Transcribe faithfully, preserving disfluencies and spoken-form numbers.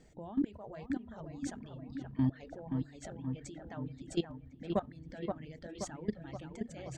如果美國為今後二十年，而唔係過去二十年嘅戰鬥而戰，美國面對我哋嘅對手同埋競爭者嘅時